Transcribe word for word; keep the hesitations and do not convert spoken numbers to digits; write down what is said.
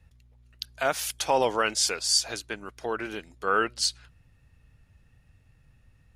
F. tularensis has been reported in birds.